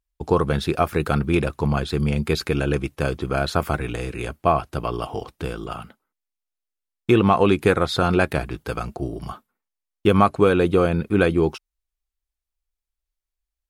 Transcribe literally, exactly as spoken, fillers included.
korvensi Afrikan viidakkomaisemien keskellä levittäytyvää safarileiriä paahtavalla hohteellaan. Ilma oli kerrassaan läkähdyttävän kuuma, ja Makwele joen yläjuoksu